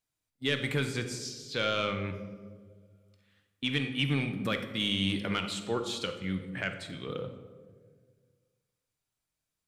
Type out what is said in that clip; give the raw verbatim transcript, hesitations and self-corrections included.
Yeah, because it's um, even even like the amount of sports stuff you have to uh,